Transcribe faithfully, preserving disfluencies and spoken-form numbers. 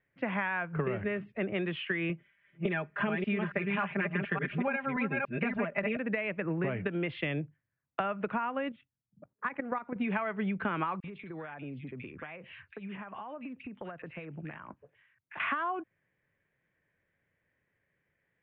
to have Correct. business and industry, you know, come to you to say, how can I contribute? For whatever reason. Guess what? At the end of the day, if it lives right. the mission of the college, I can rock with you however you come. I'll get you to where I need you to be, right? So you have all of these people at the table now. How